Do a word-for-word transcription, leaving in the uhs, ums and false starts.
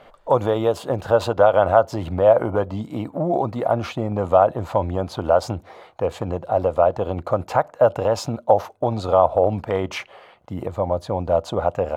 Und wer jetzt Interesse daran hat, sich mehr über die E U und die anstehende Wahl informieren zu lassen, der findet alle weiteren Kontaktadressen auf unserer Homepage. Die Information dazu hatte